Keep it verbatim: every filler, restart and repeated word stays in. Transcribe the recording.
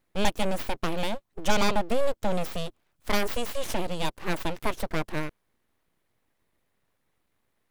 لیکن اس سے پہلے جلال الدین التونسی فرانسیسی شہریت حاصل کر چکا تھا۔